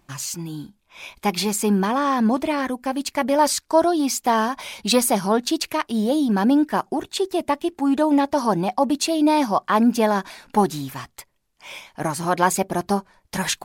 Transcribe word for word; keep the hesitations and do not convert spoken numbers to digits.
Jasný. Takže si malá modrá rukavička byla skoro jistá, že se holčička i její maminka určitě taky půjdou na toho neobyčejného anděla podívat. Rozhodla se proto trošku